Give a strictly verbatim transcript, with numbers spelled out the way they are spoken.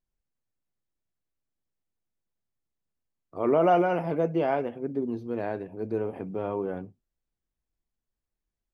اه لا لا لا، الحاجات دي عادي، الحاجات دي بالنسبة لي عادي، الحاجات دي انا بحبها اوي يعني.